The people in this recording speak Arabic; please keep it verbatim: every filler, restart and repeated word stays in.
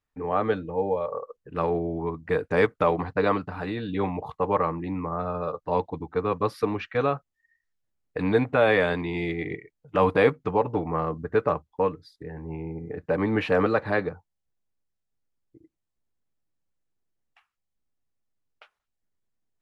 وعامل اللي هو لو ج- تعبت او محتاج اعمل تحاليل اليوم مختبر عاملين معاه تعاقد وكده. بس المشكلة ان انت يعني لو تعبت برضه ما بتتعب خالص، يعني التأمين مش هيعمل لك حاجة.